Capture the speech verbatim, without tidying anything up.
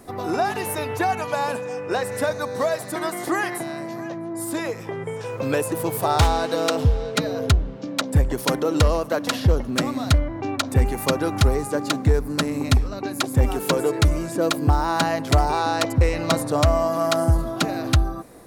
Ladies and gentlemen, let's take the praise to the streets. See, merciful Father, thank you for the love that you showed me. Thank you for the grace that you give me. Thank you for the peace of mind right in my storm.